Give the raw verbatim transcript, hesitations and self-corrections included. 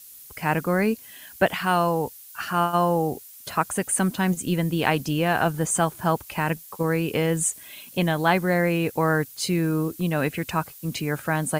category, but how how toxic sometimes even the idea of the self-help category is in a library, or to, you know, if you're talking to your friends, like,